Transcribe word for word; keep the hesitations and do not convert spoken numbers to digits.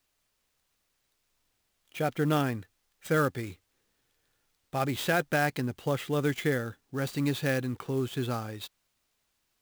Chapter nine. Therapy. Bobby sat back in the plush leather chair, resting his head, and closed his eyes.